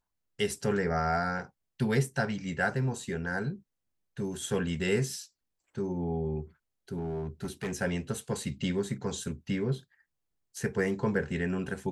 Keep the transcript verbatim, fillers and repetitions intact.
Esto le va, tu estabilidad emocional, tu solidez, tu, tu- tus pensamientos positivos y constructivos se pueden convertir en un refugio